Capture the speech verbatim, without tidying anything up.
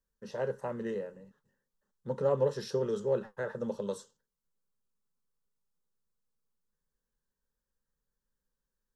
مش عارف هعمل ايه يعني. ممكن اقعد ما اروحش الشغل اسبوع ولا حاجه لحد ما اخلصه.